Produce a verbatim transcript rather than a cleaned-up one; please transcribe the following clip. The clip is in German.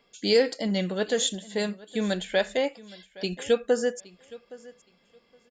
spielt in dem britischen Film "Human Traffic" den Clubbesitzer